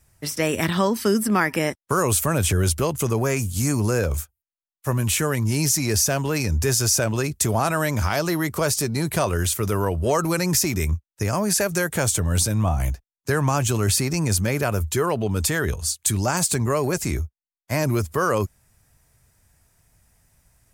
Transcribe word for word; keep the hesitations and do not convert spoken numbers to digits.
Day at Whole Foods Market. Burrow's furniture is built for the way you live. From ensuring easy assembly and disassembly to honoring highly requested new colors for their award-winning seating, they always have their customers in mind. Their modular seating is made out of durable materials to last and grow with you. And with Burrow,